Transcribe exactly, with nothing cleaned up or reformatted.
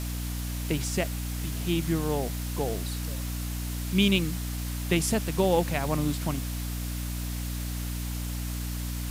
they set behavioral goals. Yeah. Meaning they set the goal, okay, I want to lose twenty